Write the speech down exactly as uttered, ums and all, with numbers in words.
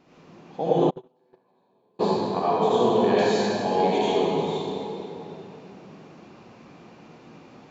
Home are also known as mortgage loans.